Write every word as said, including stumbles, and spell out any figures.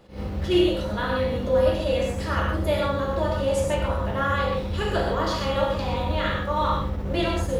คลินิกของเรายังมีตัวให้เทสค่ะคุณเจลองรับตัวเทสไปก่อนก็ได้ถ้าเกิดว่าใช้แล้วแพ้เนี่ยก็ไม่ต้องซื้อ